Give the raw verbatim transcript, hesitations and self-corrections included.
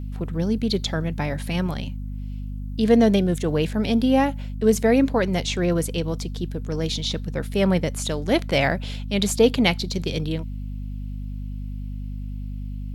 would really be determined by her family. Even though they moved away from India, it was very important that Sharia was able to keep a relationship with her family that still lived there and to stay connected to the Indian